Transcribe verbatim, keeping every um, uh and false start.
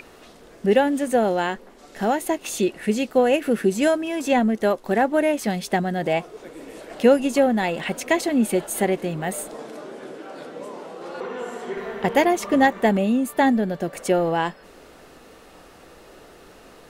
ブロンズ像は川崎市藤子 F 不二雄ミュージアムとコラボレーションしたもので、競技場内はちかしょに設置されています。新しくなったメインスタンドの特徴は、